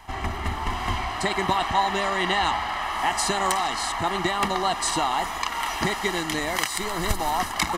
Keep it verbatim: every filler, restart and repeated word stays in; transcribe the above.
Taken by Palmieri now. At center ice. Coming down the left side. Pitkin in there to seal him off.